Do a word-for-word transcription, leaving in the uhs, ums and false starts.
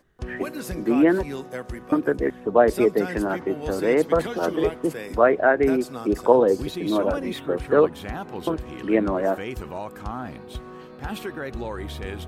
Viena, un tad es vai pieteikšanās ir savu e-pasta adresi, vai arī ir kolēģi, kas ir norādījuši par telefonu, vienojās. Pastor Greg Laurie says